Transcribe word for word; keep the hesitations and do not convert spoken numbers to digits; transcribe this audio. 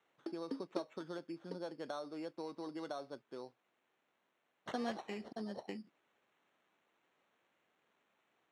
कि उसको चॉप छोटे छोटे पीसेस में करके डाल दो या तोड़ तोड़ के भी डाल सकते हो। समझ गई समझ गई।